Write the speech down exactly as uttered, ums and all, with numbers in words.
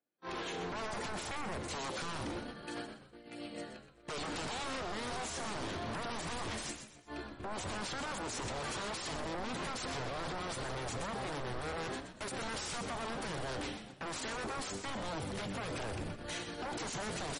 I looking forward to your call. Peluquería Marisol, buenos días. Nuestras horas de servicio son de miércoles y jueves de las nueve de la mañana hasta las siete de la tarde, los sábados también de cuatro. Muchas gracias